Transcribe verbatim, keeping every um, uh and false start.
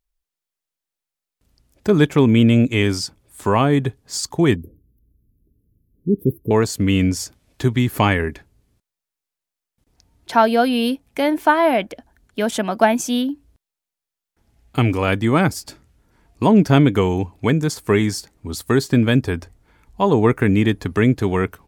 The literal meaning is fried squid, which of course means to be fired. 炒鱿鱼跟 fired 有什么关系? I'm glad you asked. Long time ago, when this phrase was first invented, all a worker needed to bring to work